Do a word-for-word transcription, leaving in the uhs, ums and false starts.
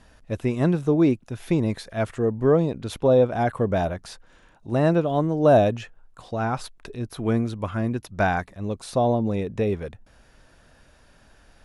At the end of the week, the Phoenix, after a brilliant display of acrobatics, landed on the ledge, clasped its wings behind its back, and looked solemnly at David.